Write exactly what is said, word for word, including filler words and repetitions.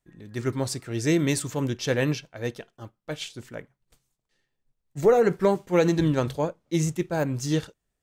le développement sécurisé, mais sous forme de challenge avec un patch de flag. Voilà le plan pour l'année deux mille vingt-trois. N'hésitez pas à me dire